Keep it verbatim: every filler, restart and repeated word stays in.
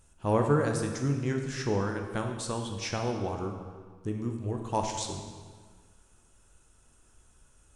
However, as they drew near the shore and found themselves in shallow water, they moved more cautiously.